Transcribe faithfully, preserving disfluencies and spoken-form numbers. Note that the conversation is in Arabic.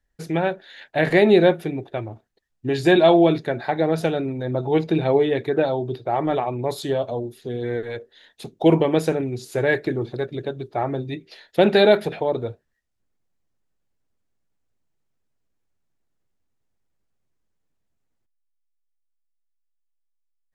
اسمها اغاني راب في المجتمع. مش زي الاول كان حاجه مثلا مجهوله الهويه كده، او بتتعمل على الناصيه، او في في الكوربه مثلا السراكل والحاجات اللي كانت بتتعمل دي. فانت ايه رايك في الحوار ده؟